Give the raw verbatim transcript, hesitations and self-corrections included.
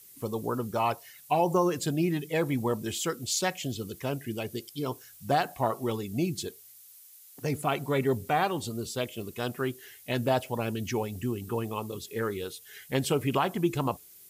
for the Word of God, although it's needed everywhere. But there's certain sections of the country that I think, you know, that part really needs it. They fight greater battles in this section of the country, and that's what I'm enjoying doing, going on those areas. And so if you'd like to become a